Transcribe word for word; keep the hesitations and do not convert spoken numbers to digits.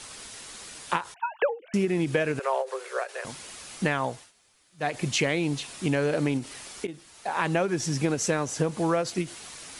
I don't see it any better than Auburn's right now. Now, that could change. You know, I mean, it, I know this is going to sound simple, Rusty,